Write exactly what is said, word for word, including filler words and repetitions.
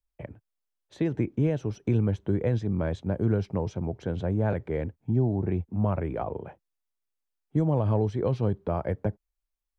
Silti Jeesus ilmestyi ensimmäisenä ylösnousemuksensa jälkeen juuri Marialle. Jumala halusi osoittaa, että